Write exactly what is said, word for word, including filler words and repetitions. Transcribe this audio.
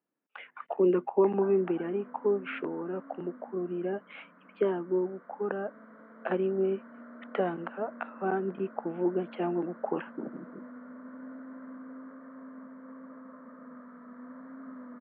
akunda kuba mubi imbere ariko bishobora kumukururira ibyago kuko ariwe utanga abandi kuvuga cyangwa gukora